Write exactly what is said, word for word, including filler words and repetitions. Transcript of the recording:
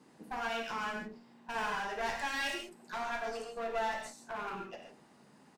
fine on uh, the rat guy. I'll have a leaky toilet. Um,